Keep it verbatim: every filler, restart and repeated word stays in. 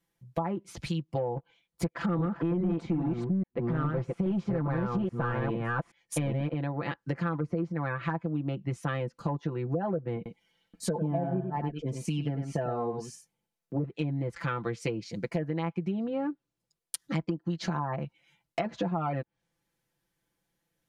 invites people to come into the conversation around science and, and around the conversation around how can we make this science culturally relevant so yeah. everybody can see themselves within this conversation. Because in academia, I think we try extra hard